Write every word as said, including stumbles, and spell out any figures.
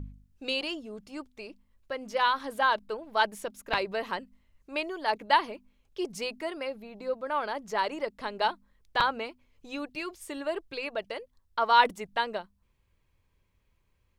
ਮੇਰੇ ਯੂਟਿਊਬ 'ਤੇ ਪੰਜਾਹ ਹਜ਼ਾਰ ਤੋਂ ਵੱਧ ਸਬਸਕ੍ਰਾਈਬਰ ਹਨ। ਮੈਨੂੰ ਲੱਗਦਾ ਹੈ ਕੀ ਜੇਕਰ ਮੈਂ ਵੀਡੀਓ ਬਣਾਉਣਾ ਜਾਰੀ ਰੱਖਾਂਗਾ, ਤਾਂ ਮੈਂ "YouTube silver play button" award ਜਿੱਤਾਂਗਾ।